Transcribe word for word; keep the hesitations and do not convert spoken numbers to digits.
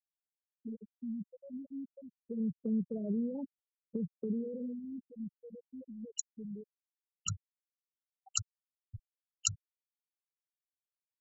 concentraría posteriormente en